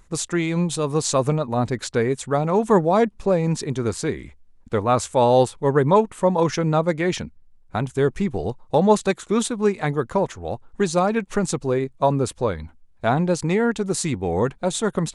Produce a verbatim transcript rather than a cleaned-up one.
The streams of the southern Atlantic states ran over wide plains into the sea. Their last falls were remote from ocean navigation, and their people, almost exclusively agricultural, resided principally on this plain, and as near to the seaboard as circumstances